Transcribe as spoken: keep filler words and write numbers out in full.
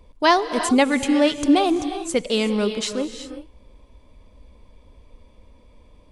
Well, it's never too late to mend, said Anne roguishly.